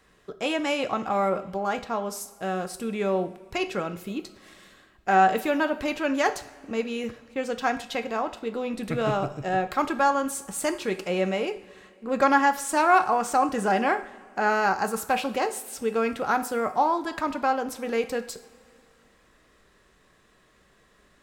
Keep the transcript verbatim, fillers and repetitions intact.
A M A on our Lighthouse uh, Studio Patreon feed. Uh, if you're not a patron yet, maybe here's a time to check it out. We're going to do a, a Counterbalance-centric A M A. We're going to have Sarah, our sound designer, uh, as a special guest. We're going to answer all the Counterbalance-related